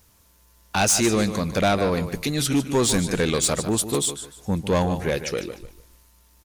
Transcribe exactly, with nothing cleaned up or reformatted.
Ha sido encontrado en pequeños grupos entre los arbustos junto a un riachuelo.